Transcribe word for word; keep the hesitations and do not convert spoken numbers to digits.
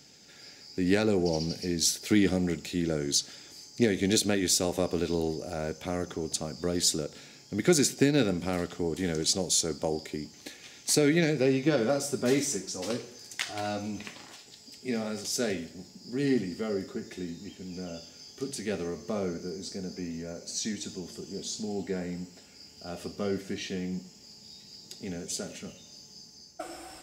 The yellow one is three hundred kilos. You know, you can just make yourself up a little uh, paracord type bracelet. And because it's thinner than paracord, you know, it's not so bulky. So, you know, there you go. That's the basics of it. Um, you know, as I say, really very quickly you can uh, put together a bow that is going to be uh, suitable for your small game, uh, for bow fishing, you know, et cetera.